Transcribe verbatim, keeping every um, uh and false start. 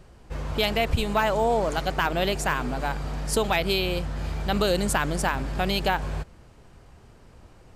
เพียงได้พิมพ์ วาย โอ แล้วก็ตามด้วยเลขสามแล้วก็ส่งไปที่นัมเบอร์หนึ่งสามหนึ่งสามเท่านี้ก็